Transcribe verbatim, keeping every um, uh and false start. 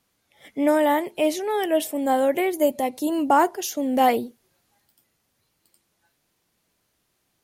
Nolan es uno de los fundadores de Taking Back Sunday.